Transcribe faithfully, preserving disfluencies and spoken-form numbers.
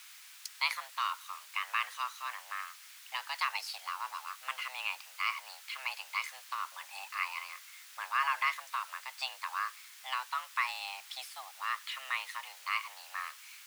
ได้คำตอบของการบ้านข้อข้อนั้นมาเราก็จะไปคิดแล้วว่าแบบว่ามันทำยังไงถึงได้อันนี้ทำไมถึงได้คำตอบเหมือน เอ ไอ อะไรเงี้ยเหมือนว่าเราได้คำตอบมาก็จริงแต่ว่าเราต้องไปพิสูจน์ว่าทำไมเขาถึงได้อันนี้มา